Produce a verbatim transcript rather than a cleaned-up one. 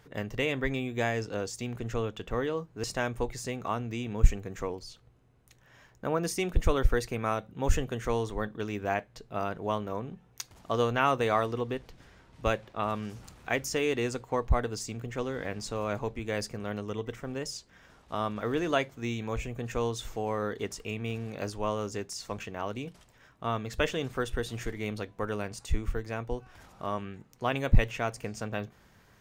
and today I'm bringing you guys a Steam controller tutorial, this time focusing on the motion controls. Now when the Steam controller first came out, motion controls weren't really that uh, well known, although now they are a little bit, but um, I'd say it is a core part of the Steam controller, and so I hope you guys can learn a little bit from this. Um, I really like the motion controls for its aiming as well as its functionality. Um, especially in first-person shooter games like Borderlands two, for example. Um, lining up headshots can sometimes